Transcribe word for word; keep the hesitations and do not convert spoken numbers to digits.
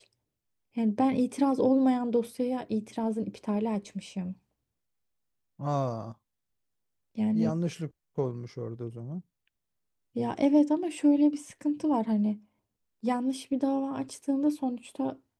Yani ben itiraz olmayan dosyaya itirazın iptali açmışım. Aa, bir Yani yanlışlık olmuş orada o zaman. ya evet, ama şöyle bir sıkıntı var hani, yanlış bir dava açtığında sonuçta